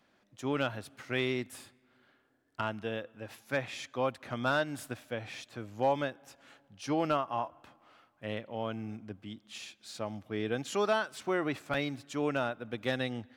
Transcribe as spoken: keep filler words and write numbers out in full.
Jonah has prayed, and the, the fish, God commands the fish to vomit Jonah up uh, on the beach somewhere. And so that's where we find Jonah at the beginning